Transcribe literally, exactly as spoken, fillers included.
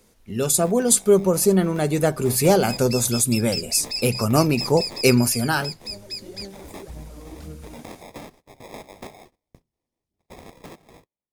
Los abuelos proporcionan una ayuda crucial a todos los niveles: económico, emocional.